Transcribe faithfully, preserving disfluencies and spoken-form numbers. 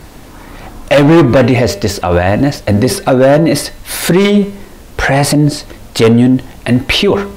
Everybody has this awareness, and this awareness is free, presence, genuine, and pure.